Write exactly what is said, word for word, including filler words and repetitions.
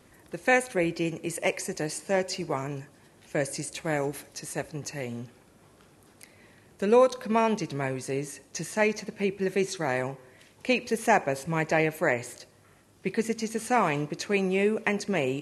The first reading is Exodus thirty-one, verses twelve to seventeen. The Lord commanded Moses to say to the people of Israel, "Keep the Sabbath, my day of rest, because it is a sign between you and me